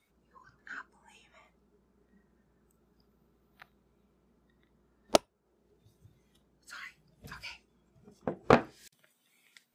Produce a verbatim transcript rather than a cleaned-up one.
You would not believe it. Sorry. Okay.